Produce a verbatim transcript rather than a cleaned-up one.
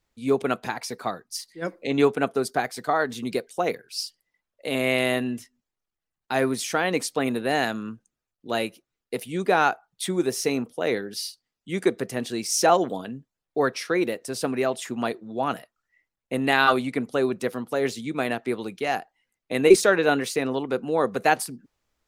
you open up packs of cards. Yep. And you open up those packs of cards and you get players. And I was trying to explain to them, like, if you got two of the same players, you could potentially sell one or trade it to somebody else who might want it. And now you can play with different players that you might not be able to get. And they started to understand a little bit more, but that's